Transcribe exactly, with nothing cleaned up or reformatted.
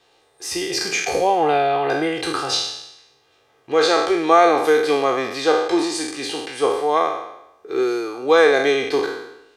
est-ce que tu crois en la, en la méritocratie? Moi j'ai un peu de mal en fait, on m'avait déjà posé cette question plusieurs fois. Euh, ouais, la méritocratie.